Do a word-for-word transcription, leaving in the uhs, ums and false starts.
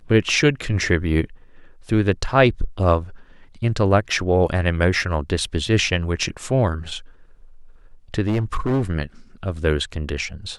but it should contribute through the type of intellectual and emotional disposition which it forms to the improvement of those conditions.